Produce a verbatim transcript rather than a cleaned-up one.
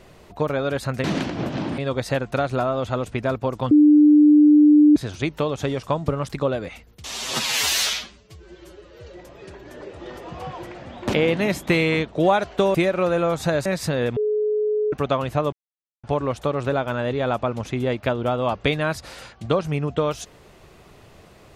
Corredores han tenido que ser trasladados al hospital por con... Eso sí, todos ellos con pronóstico leve. En este cuarto cierre de los eh, protagonizado por los toros de la ganadería La Palmosilla y que ha durado apenas dos minutos.